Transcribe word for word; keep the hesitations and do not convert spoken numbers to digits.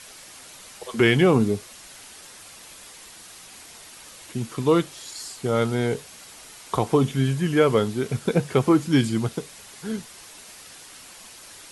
Onu beğeniyor muydun? Pink Floyd yani kafa ütüleyici değil ya bence. Kafa ütüleyici mi?